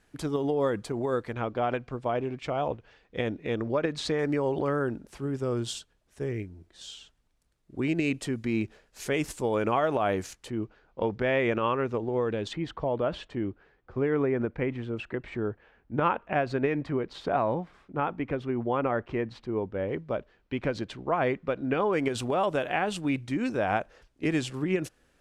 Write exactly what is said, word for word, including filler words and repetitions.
to the Lord to work and how God had provided a child. And, and what did Samuel learn through those things? We need to be faithful in our life to obey and honor the Lord as he's called us to, clearly in the pages of Scripture, not as an end to itself, not because we want our kids to obey, but because it's right, but knowing as well that as we do that, it is reinforced.